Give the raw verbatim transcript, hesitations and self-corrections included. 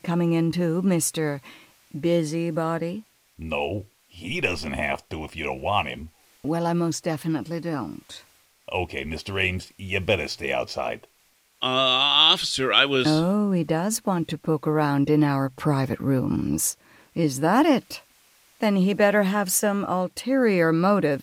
coming in too, Mister Busybody? No, he doesn't have to if you don't want him. Well, I most definitely don't. Okay, Mister Ames, you better stay outside. Uh, officer, I was... Oh, he does want to poke around in our private rooms. Is that it? Then he better have some ulterior motive